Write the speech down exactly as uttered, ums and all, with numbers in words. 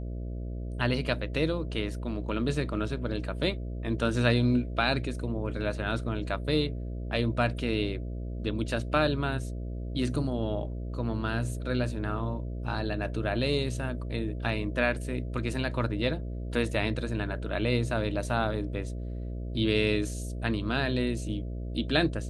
al eje cafetero, que es como Colombia se conoce por el café. Entonces hay un parques como relacionados con el café, hay un parque de, de muchas palmas y es como, como más relacionado a la naturaleza, eh, a adentrarse, porque es en la cordillera, entonces te adentras en la naturaleza, ves las aves, ves y ves animales y, y plantas.